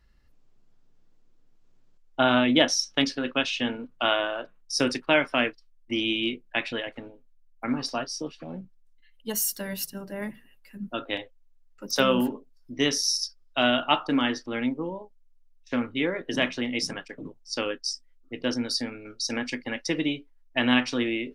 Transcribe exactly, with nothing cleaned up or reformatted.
Uh, yes, thanks for the question. Uh, so to clarify, the actually I can, are my slides still showing? Yes, they're still there. I can okay. So this uh, optimized learning rule shown here is actually an asymmetric rule. So it's it doesn't assume symmetric connectivity, and actually